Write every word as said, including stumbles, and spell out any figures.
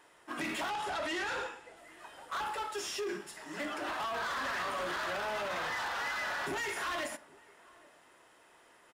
Because of you, I've got to shoot. Little old girl. Please, I